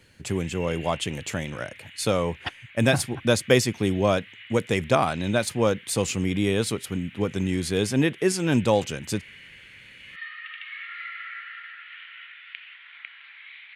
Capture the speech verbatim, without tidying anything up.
to enjoy watching a train wreck. So, and that's that's basically what what they've done, and that's what social media is. What's when, what the news is, and it is an indulgence. It,